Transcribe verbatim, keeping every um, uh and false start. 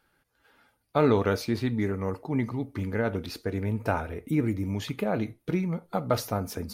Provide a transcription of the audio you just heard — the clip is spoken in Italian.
Allora si esibirono alcuni gruppi in grado di sperimentare ibridi musicali prima abbastanza